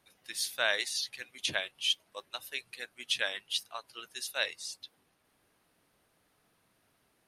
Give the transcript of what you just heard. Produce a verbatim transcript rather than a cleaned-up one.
This face can be changed, but nothing can be changed until it is faced.